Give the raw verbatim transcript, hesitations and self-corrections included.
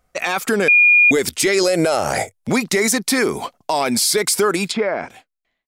Afternoon with Jaylen Nye. Weekdays at two on six thirty C H E D.